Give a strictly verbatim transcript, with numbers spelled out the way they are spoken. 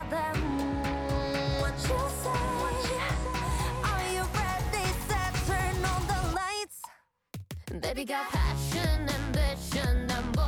Baby got passion, ambition, and